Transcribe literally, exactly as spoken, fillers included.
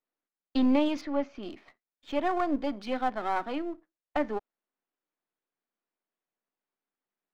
Inna-yas wasif: kra wanda ǧǧiɣ adɣaɣ-iw ad